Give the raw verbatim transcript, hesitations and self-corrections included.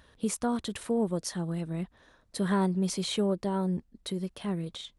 He started forwards, however, to hand Missus Shaw down to the carriage.